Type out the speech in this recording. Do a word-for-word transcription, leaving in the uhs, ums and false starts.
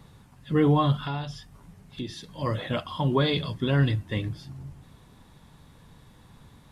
Everyone has his or her own way of learning things.